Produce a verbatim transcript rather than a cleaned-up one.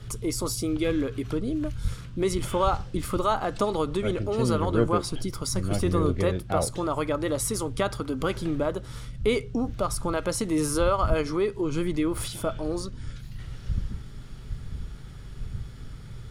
et son single éponyme, mais il faudra, il faudra attendre deux mille onze avant de voir ce titre s'incruster dans nos têtes parce qu'on a regardé la saison quatre de Breaking Bad et ou parce qu'on a passé des heures à jouer aux jeux vidéo FIFA onze.